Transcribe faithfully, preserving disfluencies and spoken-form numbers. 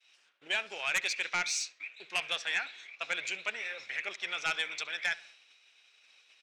विमानको हरेक spare parts उपलब्ध छ यहाँ। तपाईले जुन पनि भेहिकल किन्न जाँदै हुनुहुन्छ भने त्यहाँ